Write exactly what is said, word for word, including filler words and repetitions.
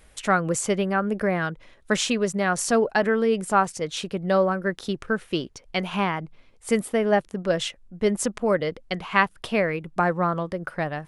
Strong was sitting on the ground, for she was now so utterly exhausted she could no longer keep her feet, and had, since they left the bush, been supported and half carried by Ronald and Kreta.